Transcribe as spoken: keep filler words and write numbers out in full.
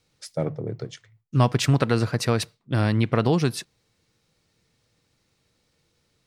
стартовой точкой. Ну а почему тогда захотелось э, не продолжить